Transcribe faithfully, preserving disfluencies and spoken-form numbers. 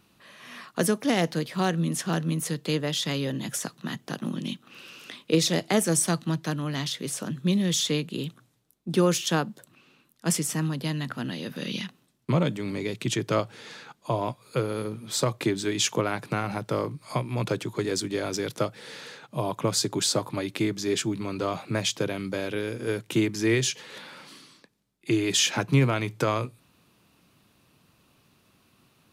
azok lehet, hogy harminc-harmincöt évesen jönnek szakmát tanulni. És ez a szakmatanulás viszont minőségi, gyorsabb, azt hiszem, hogy ennek van a jövője. Maradjunk még egy kicsit a, a, a szakképző iskoláknál, hát a, a, mondhatjuk, hogy ez ugye azért a, a klasszikus szakmai képzés, úgymond a mesterember képzés, és hát nyilván itt a